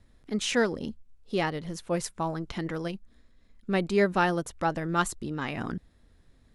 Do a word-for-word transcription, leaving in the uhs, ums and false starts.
And surely, he added, his voice falling tenderly, my dear Violet's brother must be my own.